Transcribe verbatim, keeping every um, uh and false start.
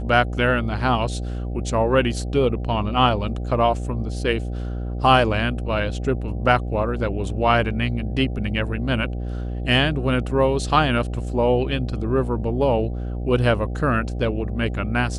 back there in the house, which already stood upon an island cut off from the safe highland by a strip of backwater that was widening and deepening every minute, and when it rose high enough to flow into the river below, would have a current that would make a nasty